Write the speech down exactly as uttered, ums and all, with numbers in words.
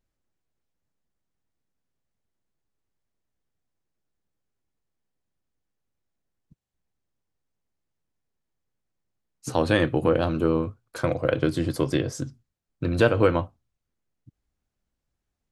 好像也不会，他们就看我回来就继续做这些事。你们家的会吗？